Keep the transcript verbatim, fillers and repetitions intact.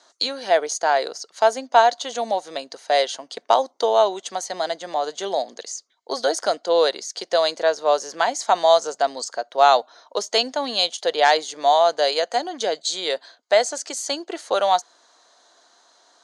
e o Harry Styles fazem parte de um movimento fashion que pautou a última semana de moda de Londres. Os dois cantores, que estão entre as vozes mais famosas da música atual, ostentam em editoriais de moda e até no dia a dia peças que sempre foram